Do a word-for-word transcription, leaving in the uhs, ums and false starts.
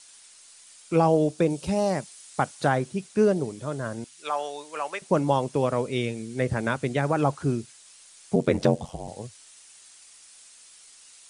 เราเป็นแค่ปัจจัยที่เกื้อหนุนเท่านั้นเราเราไม่ควรมองตัวเราเองในฐานะเป็นญาติว่าเราคือผู้เป็นเจ้าของ